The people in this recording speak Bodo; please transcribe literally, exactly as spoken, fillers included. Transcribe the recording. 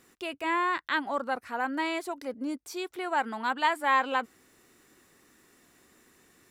केकआ आं अर्डार खालामनाय चकलेटनि थि फ्लेवार नङाब्ला जारला!